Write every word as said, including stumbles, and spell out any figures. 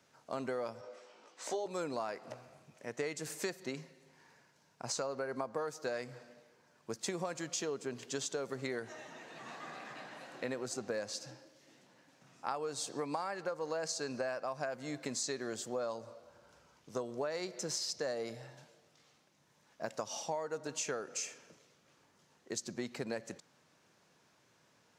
under a full moonlight. At the age of fifty, I celebrated my birthday with two hundred children just over here, and it was the best. I was reminded of a lesson that I'll have you consider as well. The way to stay at the heart of the church is to be connected